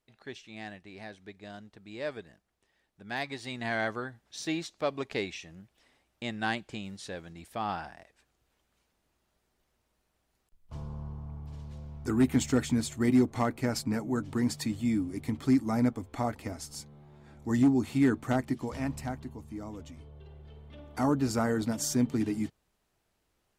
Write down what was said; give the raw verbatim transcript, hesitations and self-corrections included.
Christianity has begun to be evident. The magazine, however, ceased publication in nineteen seventy-five. The Reconstructionist Radio Podcast Network brings to you a complete lineup of podcasts where you will hear practical and tactical theology. Our desire is not simply that you